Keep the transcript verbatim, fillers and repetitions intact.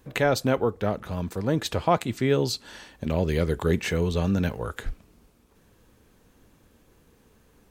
podcast network dot com for links to Hockey Feels and all the other great shows on the network.